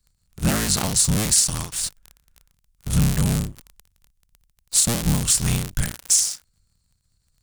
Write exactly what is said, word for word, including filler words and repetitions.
There is also a soft voodoo, sold mostly in Paris.